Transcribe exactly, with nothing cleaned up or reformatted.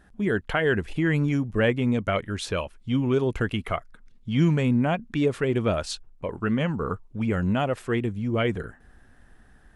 We are tired of hearing you bragging about yourself, you little turkey cock. You may not be afraid of us, but remember, we are not afraid of you either.